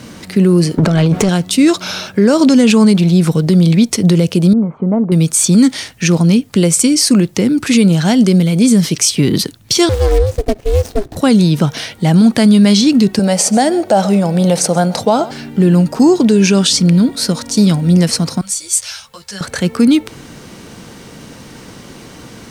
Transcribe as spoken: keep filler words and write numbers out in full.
Tuberculose dans la littérature lors de la journée du livre deux mille huit de l'Académie nationale de médecine, journée placée sous le thème plus général des maladies infectieuses. Pierre Rivet s'est appuyé sur trois livres, La montagne magique de Thomas Mann, paru en mille neuf cent vingt-trois, Le long cours de Georges Simenon, sorti en mille neuf cent trente-six, auteur très connu